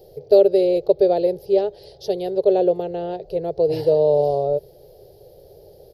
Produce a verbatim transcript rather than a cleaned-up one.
Director de COPE Valencia, soñando con la Lomana que no ha podido